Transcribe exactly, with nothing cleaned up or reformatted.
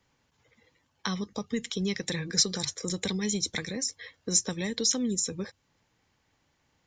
А вот попытки некоторых государств затормозить прогресс заставляют усомниться в их